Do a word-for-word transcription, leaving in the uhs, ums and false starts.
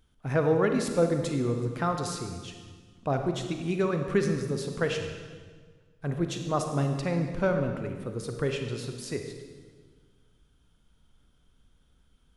I have already spoken to you of the counter-siege, by which the ego imprisons the suppression, and which it must maintain permanently for the suppression to subsist.